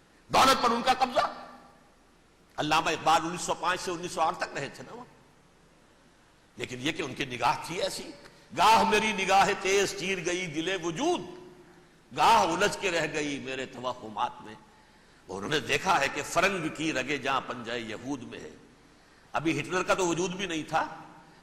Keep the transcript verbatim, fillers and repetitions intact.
दौलत पर उनका कब्जा। अल्लामा इकबाल उन्नीस सौ पांच से उन्नीस सौ आठ तक रहे थे ना वो, लेकिन यह कि उनकी निगाह थी ऐसी। गाह मेरी निगाह तेज चीर गई दिले वजूद, गाह उलझ के रह गई मेरे तवहुमात में। उन्होंने देखा है कि फरंग की रगे जहां पंजाए यहूद में है। अभी हिटलर का तो वजूद भी नहीं था,